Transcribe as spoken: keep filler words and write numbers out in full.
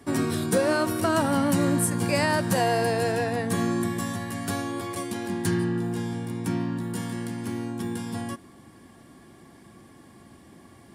we'll fall together.